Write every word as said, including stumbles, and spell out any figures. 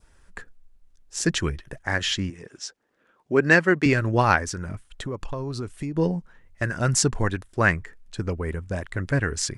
situated as she is, would never be unwise enough to oppose a feeble and unsupported flank to the weight of that confederacy.